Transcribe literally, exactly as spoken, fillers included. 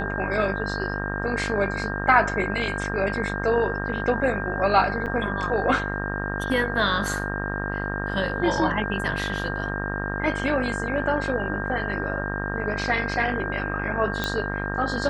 朋友就是都说就是大腿内侧就是都就是都被磨了，就是会很痛。哦、天哪，可以，我我还挺想试试的，还挺有意思。因为当时我们在那个那个山山里面嘛，然后就是当时正